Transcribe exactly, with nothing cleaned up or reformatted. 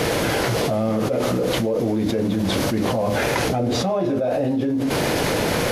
Uh, that, that's what all these engines require. And the size of that engine